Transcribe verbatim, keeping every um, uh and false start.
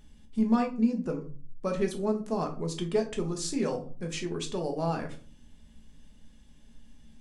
He might need them, but his one thought was to get to Lucille if she were still alive.